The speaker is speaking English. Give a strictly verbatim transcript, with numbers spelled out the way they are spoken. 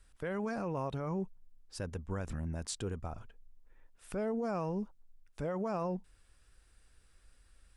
"Farewell, Otto," said the brethren that stood about. "Farewell, farewell."